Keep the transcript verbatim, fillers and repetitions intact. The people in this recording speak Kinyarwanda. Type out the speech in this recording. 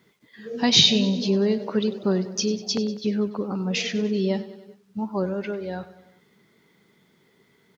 Hashingiwe kuri politiki y igihugu amashuri ya muhororo yafunzwe